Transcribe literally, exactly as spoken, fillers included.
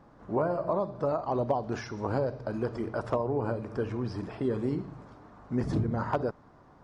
ورد على بعض الشبهات التي أثاروها لتجويز الحيل مثل ما حدث